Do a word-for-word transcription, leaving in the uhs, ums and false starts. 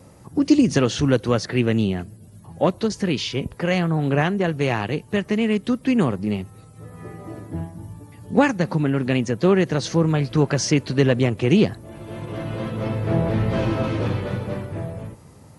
Utilizzalo sulla tua scrivania. Otto strisce creano un grande alveare per tenere tutto in ordine. Guarda come l'organizzatore trasforma il tuo cassetto della biancheria.